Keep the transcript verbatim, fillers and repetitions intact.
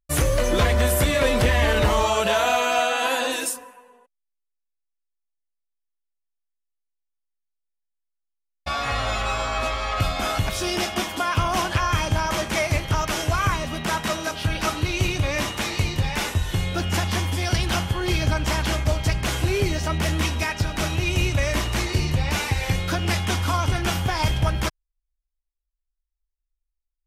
like the ceiling can't hold us. I've seen it with my own eyes. I would get it otherwise without the luxury of leaving. The touch and feeling of free is untangible technically. It's something you got to believe in. Connect the cause and the fact. One